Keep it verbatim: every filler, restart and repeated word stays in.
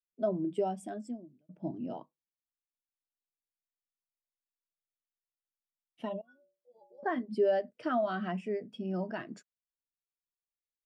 那我们就要相信我们的朋友。反正我我感觉看完还是挺有感触。